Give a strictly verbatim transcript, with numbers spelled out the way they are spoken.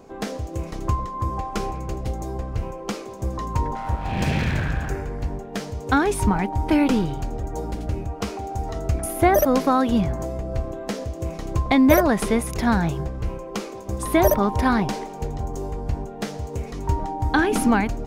iSmart thirty. Sample volume. Analysis time. Sample type. iSmart